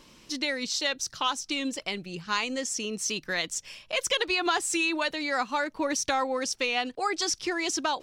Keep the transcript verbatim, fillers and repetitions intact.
Legendary ships, costumes, and behind-the-scenes secrets. It's going to be a must-see whether you're a hardcore Star Wars fan or just curious about